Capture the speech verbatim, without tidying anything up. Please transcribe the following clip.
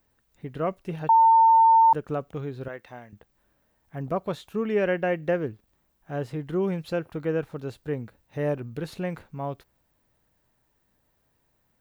He dropped the the club to his right hand, and Buck was truly a red-eyed devil as he drew himself together for the spring, hair bristling, mouth.